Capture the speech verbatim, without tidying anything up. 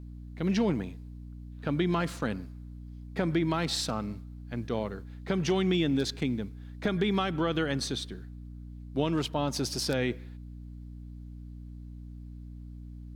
Come and join me. Come be my friend. Come be my son and daughter. Come join me in this kingdom. Come be my brother and sister. One response is to say,